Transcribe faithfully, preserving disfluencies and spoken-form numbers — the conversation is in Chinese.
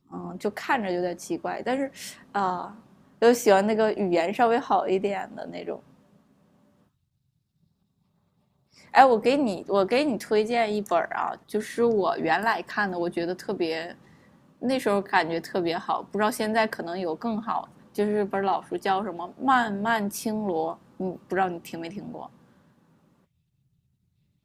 嗯，就看着有点奇怪，但是啊，就喜欢那个语言稍微好一点的那种。哎，我给你，我给你推荐一本啊，就是我原来看的，我觉得特别，那时候感觉特别好，不知道现在可能有更好。就是这本老书叫什么《漫漫青罗》，嗯，不知道你听没听过？